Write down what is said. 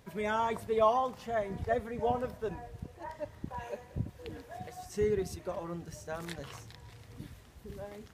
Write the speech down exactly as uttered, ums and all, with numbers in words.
My eyes, they all changed, every one of them. It's serious, you've got to understand this.